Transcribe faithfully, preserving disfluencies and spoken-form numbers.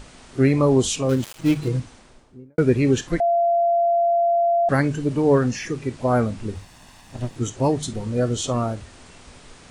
Grima was slow in speaking. We know that he was quick. Sprang to the door and shook it violently, but it was bolted on the other side.